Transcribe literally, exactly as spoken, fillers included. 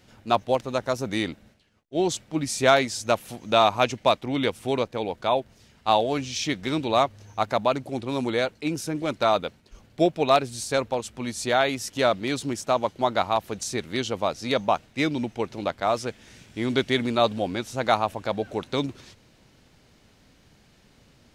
na porta da casa dele. Os policiais da, da Rádio Patrulha foram até o local, aonde, chegando lá, acabaram encontrando a mulher ensanguentada. Populares disseram para os policiais que a mesma estava com uma garrafa de cerveja vazia batendo no portão da casa. Em um determinado momento, essa garrafa acabou cortando